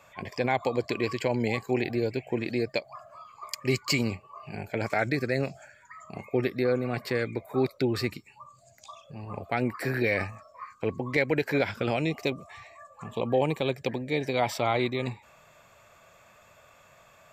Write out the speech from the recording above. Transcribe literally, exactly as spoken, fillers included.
Kita nampak betul dia tu comel, kulit dia tu kulit dia tak licin. Ha, kalau tadi kita tengok kulit dia ni macam berkutu sikit. Oh, panggil kerah. Kalau pegang pun dia kerah. Kalau ni kita kalau bawah ni kalau kita pegang kita rasa air dia ni.